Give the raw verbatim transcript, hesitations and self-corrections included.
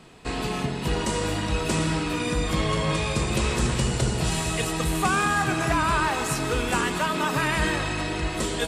It's the fire in the eyes, the lines on the hand.